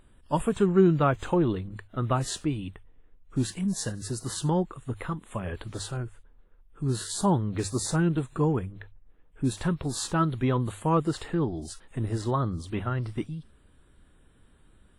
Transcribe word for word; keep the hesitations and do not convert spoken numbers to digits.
Offer to ruin thy toiling and thy speed, whose incense is the smoke of the campfire to the south, whose song is the sound of going, whose temples stand beyond the farthest hills in his lands behind the east.